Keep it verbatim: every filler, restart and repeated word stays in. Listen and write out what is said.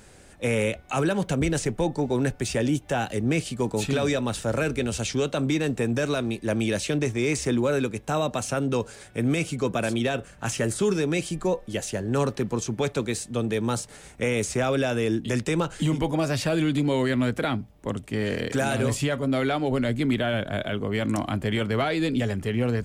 Eh, hablamos también hace poco con una especialista en México, con sí. Claudia Masferrer, que nos ayudó también a entender la, la migración desde ese lugar, de lo que estaba pasando en México, para mirar hacia el sur de México y hacia el norte, por supuesto, que es donde más eh, se habla del, del tema. Y un poco más allá del último gobierno de Trump, porque claro. nos decía cuando hablamos, bueno, hay que mirar al, al gobierno anterior de Biden y al anterior de